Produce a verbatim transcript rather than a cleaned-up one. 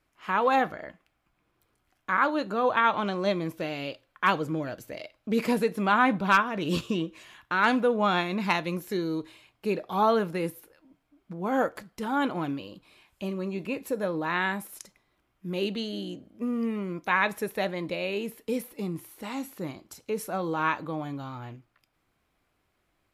However, I would go out on a limb and say I was more upset because it's my body. I'm the one having to get all of this work done on me. And when you get to the last maybe mm, five to seven days, it's incessant. It's a lot going on.